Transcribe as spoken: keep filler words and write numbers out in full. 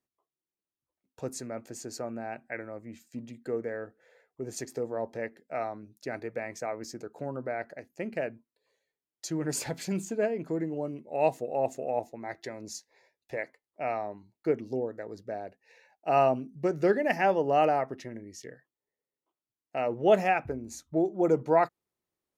put some emphasis on that. I don't know if you, if you do go there with a sixth overall pick. Um, Deonte Banks, obviously their cornerback, I think had two interceptions today, including one awful, awful, awful Mac Jones pick. Um, good Lord, that was bad. Um, but they're going to have a lot of opportunities here. Uh, what happens? What, what a Brock